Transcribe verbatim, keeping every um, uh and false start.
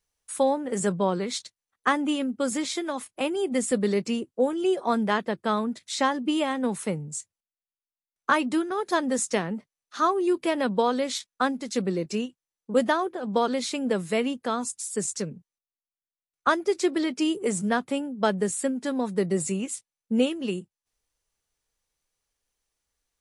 form is abolished, and the imposition of any disability only on that account shall be an offence. I do not understand how you can abolish untouchability without abolishing the very caste system. Untouchability is nothing but the symptom of the disease, namely,